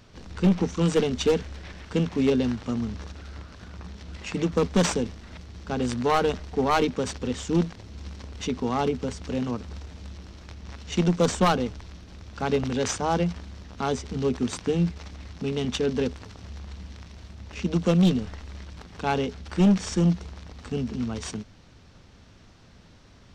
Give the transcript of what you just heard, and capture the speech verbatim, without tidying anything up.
când cu frunzele în cer, când cu ele în pământ. Și după păsări care zboară cu o aripă spre sud și cu o aripă spre nord. Și după soare care îmi răsare, azi în ochiul stâng, mâine în cel drept. Și după mine, care când sunt, când nu mai sunt.